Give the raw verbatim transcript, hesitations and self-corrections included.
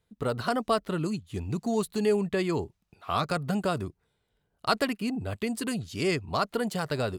ప్రధాన పాత్రలు ఎందుకు వస్తూనే ఉంటాయో నాకర్థం కాదు. అతడికి నటించడం ఏమాత్రం చేతకాదు.